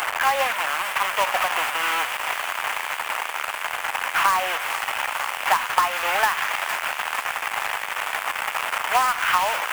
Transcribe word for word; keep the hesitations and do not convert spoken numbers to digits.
ก็ยังเห็นทำตัวปกติดีใครจะไปรู้ล่ะว่าเขา